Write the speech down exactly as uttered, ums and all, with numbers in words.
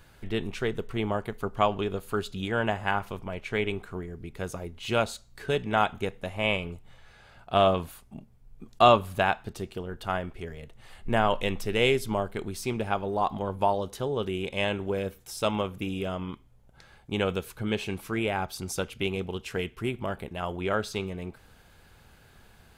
I didn't trade the pre-market for probably the first year and a half of my trading career because I just could not get the hang of of that particular time period. Now, in today's market, we seem to have a lot more volatility, and with some of the um, you know, the commission-free apps and such being able to trade pre-market now, we are seeing an increase.